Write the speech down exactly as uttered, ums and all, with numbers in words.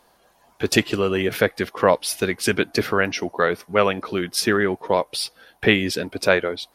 Particularly effective crops that exhibit differential growth well include cereal crops, peas and potatoes.